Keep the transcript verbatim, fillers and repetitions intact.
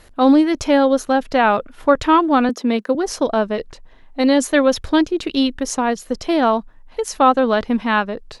Only the tail was left out, for Tom wanted to make a whistle of it, and as there was plenty to eat besides the tail, his father let him have it.